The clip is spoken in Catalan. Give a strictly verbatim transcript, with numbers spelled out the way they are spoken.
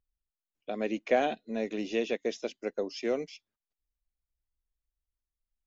L'americà negligeix aquestes precaucions.